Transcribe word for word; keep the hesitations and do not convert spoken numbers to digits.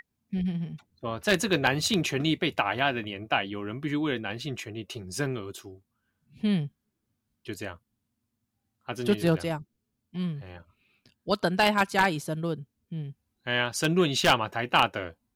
嗯哼哼，是吧？在这个男性权利被打压的年代，有人必须为了男性权利挺身而出。嗯，就这样，他真的 就, 就只有这样。嗯，哎呀，我等待他加以申论。嗯，哎呀，申论一下嘛，台大的。